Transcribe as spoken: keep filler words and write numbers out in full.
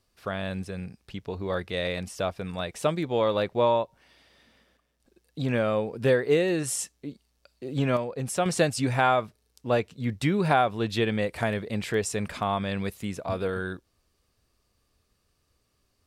friends and people who are gay and stuff. And like, some people are like, well, you know, there is, you know, in some sense you have like, you do have legitimate kind of interests in common with these other